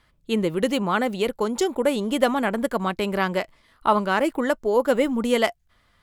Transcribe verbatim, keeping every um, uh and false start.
இந்த விடுதி மாணவியர் கொஞ்சம் கூட இங்கிதமா நடந்துக்க மாட்டேங்கிறாங்க, அவங்க அறைக்குள்ள போகவே முடியல.